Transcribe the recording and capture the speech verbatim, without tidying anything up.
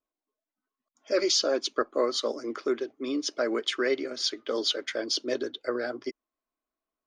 Heaviside's proposal included means by which radio signals are transmitted around the Earth.